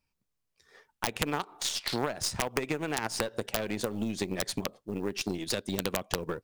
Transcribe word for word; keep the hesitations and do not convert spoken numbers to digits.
I cannot stress how big of an asset the Coyotes are losing next month when Rich leaves at the end of October.